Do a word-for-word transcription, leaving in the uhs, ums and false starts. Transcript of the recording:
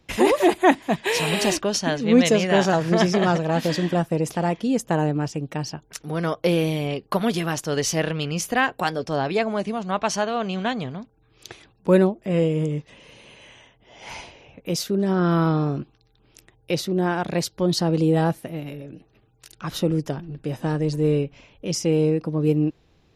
Son muchas cosas, bienvenida. Muchas cosas, muchísimas gracias, un placer estar aquí y estar además en casa. Bueno, eh, ¿cómo llevas esto de ser ministra cuando todavía, como decimos, no ha pasado ni un año, ¿no? Bueno, eh, es una, es una responsabilidad eh, absoluta. Empieza desde ese, como bien